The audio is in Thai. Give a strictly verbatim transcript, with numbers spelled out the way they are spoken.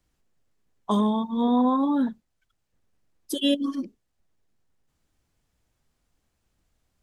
อ๋อจริง